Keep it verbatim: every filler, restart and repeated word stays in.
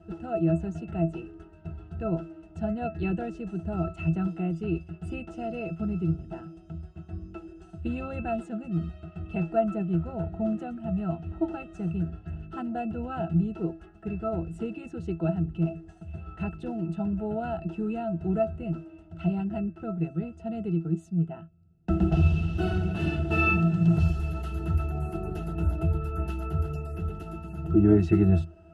부터 여섯 시까지, 또 저녁 여덟 시부터 자정까지 세 차례 보내드립니다. 비오의 방송은 객관적이고 공정하며 포괄적인 한반도와 미국 그리고 세계 소식과 함께 각종 정보와 교양, 오락 등 다양한 프로그램을 전해드리고 있습니다. 비오의 세계 뉴스